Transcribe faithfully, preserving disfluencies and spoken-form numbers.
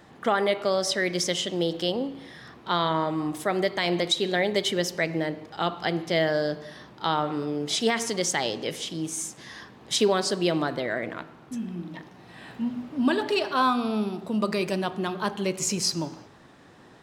chronicles her decision-making um, from the time that she learned that she was pregnant up until um, she has to decide if she's she wants to be a mother or not. Mm-hmm. Yeah. Malaki ang kumbagay ganap ng atletisismo